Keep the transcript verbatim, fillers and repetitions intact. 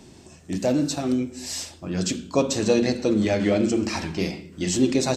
일단은 참 여지껏 제자들이 했던 이야기와는 좀 다르게 예수님께서